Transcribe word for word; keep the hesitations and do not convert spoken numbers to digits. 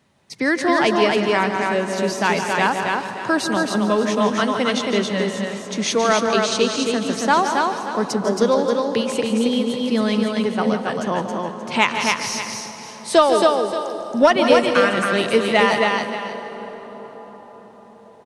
Spiritual ideas and practices to sidestep personal, emotional, unfinished business to shore up a shaky sense of self or to belittle basic needs, feelings, and developmental tasks. So, what it is, honestly, is that